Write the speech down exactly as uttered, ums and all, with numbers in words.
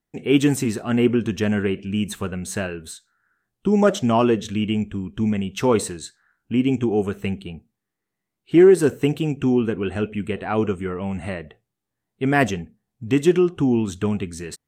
agencies unable to generate leads for themselves, too much knowledge leading to too many choices, leading to overthinking. Here is a thinking tool that will help you get out of your own head. Imagine, digital tools don't exist.